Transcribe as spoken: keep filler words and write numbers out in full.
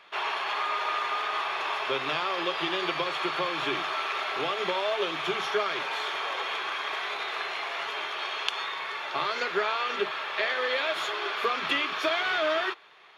But now looking into Buster Posey. One ball and two strikes. On the ground, Arias from deep third.